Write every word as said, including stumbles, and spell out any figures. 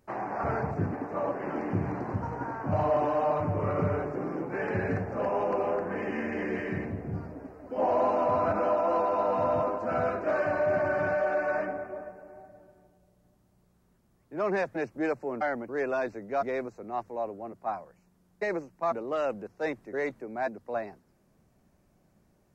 You don't have to, in this beautiful environment, realize that God gave us an awful lot of wonderful powers. He gave us the power to love, to think, to create, to imagine, to plan.